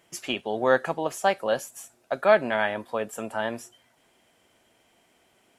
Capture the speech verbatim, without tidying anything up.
These people were a couple of cyclists, a gardener I employed sometimes,